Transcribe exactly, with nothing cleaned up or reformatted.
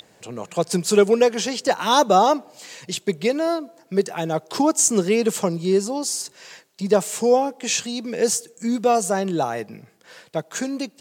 Und noch trotzdem zu der Wundergeschichte, aber ich beginne mit einer kurzen Rede von Jesus, die davor geschrieben ist über sein Leiden. Da kündigt